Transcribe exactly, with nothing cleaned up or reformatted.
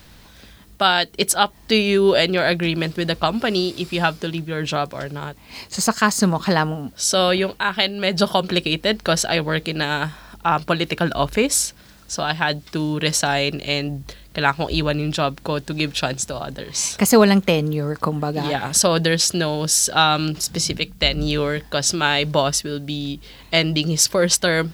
But it's up to you and your agreement with the company if you have to leave your job or not. So sa kaso mo, kala mo? So yung akin medyo complicated because I work in a uh, political office. So I had to resign and kailangan kong iwan yung job ko to give chance to others. Kasi walang tenure, kumbaga. Yeah, so there's no um, specific tenure because my boss will be ending his first term